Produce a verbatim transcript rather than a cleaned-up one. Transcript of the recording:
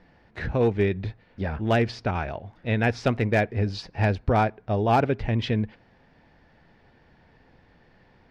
COVID yeah. lifestyle. And that's something that has, has brought a lot of attention.